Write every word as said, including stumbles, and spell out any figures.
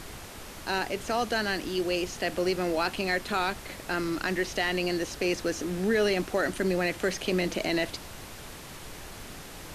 Uh, it's all done on e-waste. I believe in walking our talk. Um, understanding in the space was really important for me when I first came into N F T.